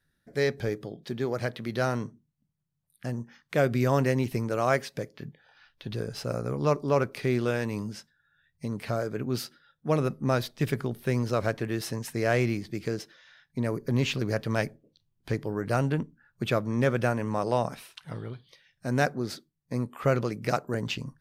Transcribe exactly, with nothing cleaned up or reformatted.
their people to do what had to be done and go beyond anything that I expected to do. So there were a lot, lot of key learnings in COVID. It was one of the most difficult things I've had to do since the eighties because, you know, initially we had to make people redundant, which I've never done in my life. Oh, really? And that was incredibly gut-wrenching.